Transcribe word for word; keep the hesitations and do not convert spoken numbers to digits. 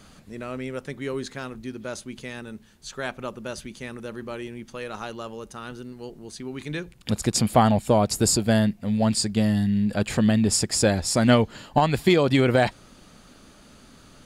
You know what I mean? I think we always kind of do the best we can and scrap it up the best we can with everybody, and we play at a high level at times, and we'll we'll see what we can do. Let's get some final thoughts. This event, and once again, a tremendous success. I know on the field you would have asked